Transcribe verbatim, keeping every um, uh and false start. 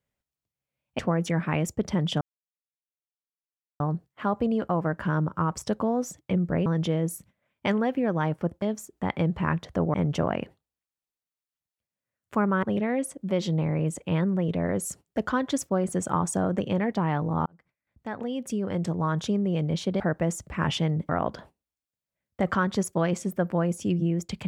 towards your highest potential, helping you overcome obstacles, embrace challenges, and live your life with gifts that impact the world and joy. For my leaders, visionaries, and leaders, the conscious voice is also the inner dialogue that leads you into launching the initiative, purpose, passion world. The conscious voice is the voice you use to connect